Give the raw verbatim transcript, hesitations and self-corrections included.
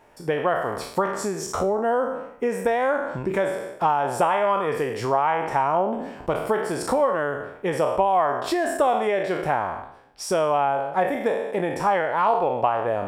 they reference Fritz's Corner is there because uh, Zion is a dry town, but Fritz's Corner is a bar just on the edge of town. So uh, I think that an entire album by them